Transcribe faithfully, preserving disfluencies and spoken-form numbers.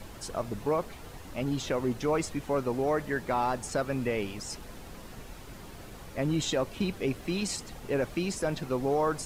of the brook, and ye shall rejoice before the Lord your God seven days. And ye shall keep a feast, it a feast unto the Lord